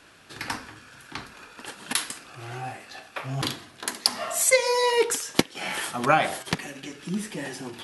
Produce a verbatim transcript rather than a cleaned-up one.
Alright. Six! Yeah. Alright. Gotta get these guys on.